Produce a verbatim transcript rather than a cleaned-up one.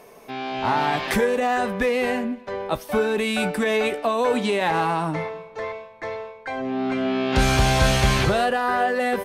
I could have been a footy great, oh yeah, but I left